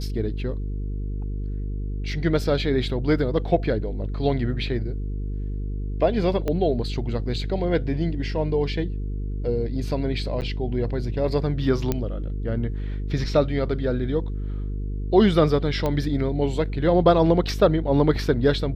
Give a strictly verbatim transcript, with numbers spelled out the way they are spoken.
gerekiyor. Çünkü mesela şeyde işte o Blade Runnер'da kopyaydı onlar. Klon gibi bir şeydi. Bence zaten onun olması çok uzaklaştık ama evet dediğin gibi şu anda o şey e, insanların işte aşık olduğu yapay zekalar zaten bir yazılımlar hala. Yani fiziksel dünyada bir yerleri yok. O yüzden zaten şu an bize inanılmaz uzak geliyor ama ben anlamak ister miyim? Anlamak isterim. Gerçekten